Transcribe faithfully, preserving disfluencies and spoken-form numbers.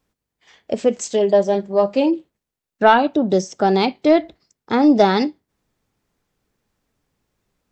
If it still doesn't working, try to disconnect it and then